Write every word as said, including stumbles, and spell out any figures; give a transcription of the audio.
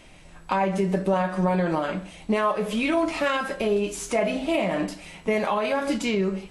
I did the black runner line. Now, if you don't have a steady hand, then all you have to do